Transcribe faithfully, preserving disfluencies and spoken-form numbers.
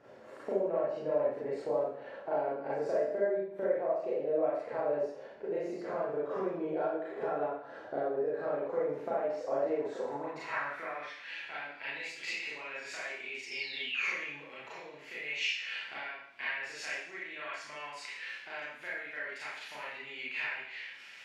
four ninety-nine for this one. Um, as I say, very, very hard to get in the lighter colours, but this is kind of a creamy oak colour uh, with a kind of cream face, ideal sort of winter camouflage. Um, and this particular one, as I say, is in the cream and corn finish. Um, and as I say, really nice mask, uh, very, very tough to find in the U K.